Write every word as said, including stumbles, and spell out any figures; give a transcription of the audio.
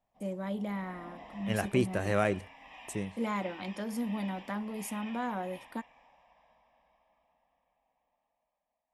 se baila con En las música en la pistas de disco. baile. Sí. Claro, entonces bueno, tango y samba descansan.